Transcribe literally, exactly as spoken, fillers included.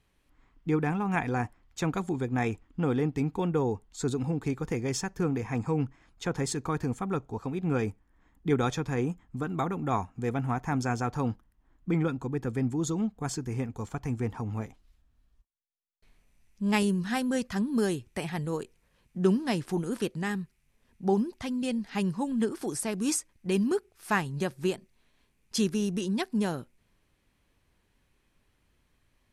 Điều đáng lo ngại là trong các vụ việc này nổi lên tính côn đồ, sử dụng hung khí có thể gây sát thương để hành hung, cho thấy sự coi thường pháp luật của không ít người. Điều đó cho thấy vẫn báo động đỏ về văn hóa tham gia giao thông. Bình luận của biên tập viên Vũ Dũng qua sự thể hiện của phát thanh viên Hồng Huệ. Ngày hai mươi tháng mười tại Hà Nội, đúng ngày Phụ nữ Việt Nam, bốn thanh niên hành hung nữ phụ xe buýt đến mức phải nhập viện chỉ vì bị nhắc nhở